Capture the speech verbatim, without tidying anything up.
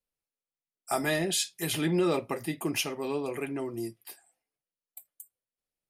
A més, és l'himne del Partit Conservador del Regne Unit.